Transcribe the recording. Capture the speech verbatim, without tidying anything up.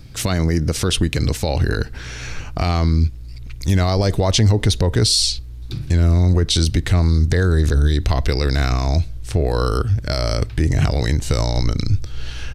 finally the first weekend of fall here. Um, you know, I like watching Hocus Pocus, you know, which has become very, very popular now for uh, being a Halloween film. And